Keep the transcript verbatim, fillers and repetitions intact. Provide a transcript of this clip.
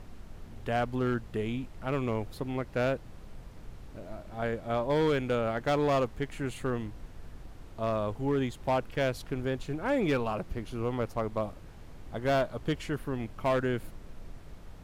Dabbler Date. I don't know, something like that. Uh, I uh, oh, and uh, I got a lot of pictures from uh, Who Are These Podcast convention. I didn't get a lot of pictures. What am I talking about? I got a picture from Cardiff